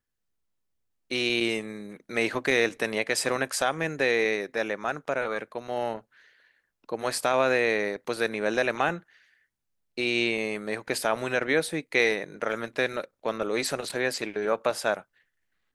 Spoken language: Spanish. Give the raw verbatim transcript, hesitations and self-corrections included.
y me dijo que él tenía que hacer un examen de, de alemán para ver cómo, cómo estaba de, pues, de nivel de alemán. Y me dijo que estaba muy nervioso y que realmente no- cuando lo hizo no sabía si lo iba a pasar.